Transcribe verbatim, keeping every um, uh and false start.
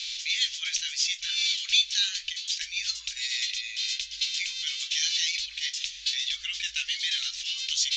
Bien, por esta visita bonita que hemos tenido eh, contigo, pero quédate ahí porque eh, yo creo que también vienen las fotos y